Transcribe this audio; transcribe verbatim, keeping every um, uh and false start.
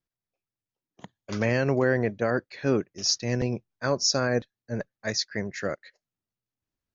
A man wearing a dark coat is standing outside an ice cream truck.